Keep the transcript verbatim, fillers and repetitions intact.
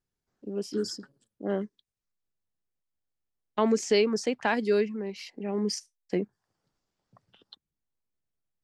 E você? você... É. Almocei, almocei tarde hoje, mas já almocei.